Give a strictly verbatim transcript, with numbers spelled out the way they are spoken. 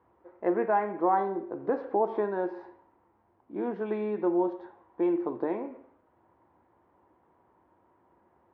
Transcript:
Every time drawing this portion is usually the most painful thing.